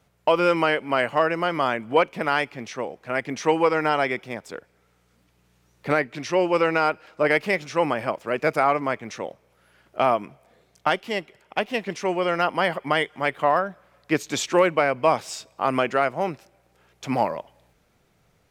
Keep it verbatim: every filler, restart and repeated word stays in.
other than my, my heart and my mind, what can I control? Can I control whether or not I get cancer? Can I control whether or not, like I can't control my health, right? That's out of my control. Um, I can't I can't control whether or not my, my, my car gets destroyed by a bus on my drive home tomorrow.